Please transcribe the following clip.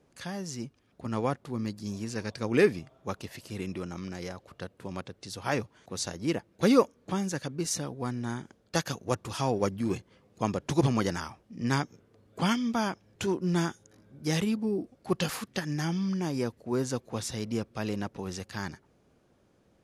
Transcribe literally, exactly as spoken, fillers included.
kazi kuna watu wamejiingiza katika ulevi wakifikiri ndio namna ya kutatua matatizo hayo kwa ajira. Kwa hiyo kwanza kabisa wanataka watu hao wajue kwamba tuko pamoja nao na kwamba tunajaribu kutafuta namna ya kuweza kuwasaidia pale inapowezekana.